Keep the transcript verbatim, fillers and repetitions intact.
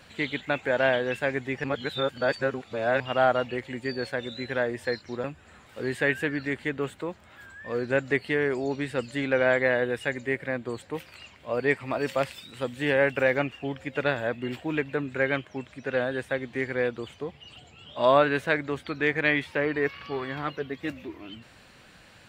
कि कितना प्यारा है, जैसा कि दिख रहा रूप में है, हरा हरा देख लीजिए जैसा कि दिख रहा है इस साइड पूरा, और इस साइड से भी देखिए दोस्तों, और इधर देखिए वो भी सब्जी लगाया गया है जैसा कि देख रहे हैं दोस्तों। और एक हमारे पास सब्जी है ड्रैगन फ्रूट की तरह है, बिल्कुल एकदम ड्रैगन फ्रूट की तरह है जैसा कि देख रहे हैं दोस्तों। और जैसा कि दोस्तों देख रहे हैं इस साइड एक यहाँ पे देखिए